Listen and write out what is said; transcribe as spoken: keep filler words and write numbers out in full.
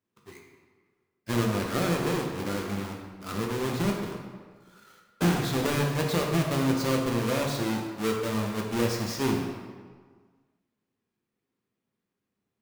And I'm like, all right, well, I don't know what's happening. So then Exxon found itself in a lawsuit with, um, with the S E C.